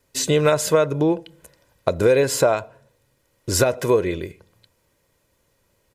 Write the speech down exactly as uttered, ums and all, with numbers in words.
s ním na svadbu a dvere sa zatvorili.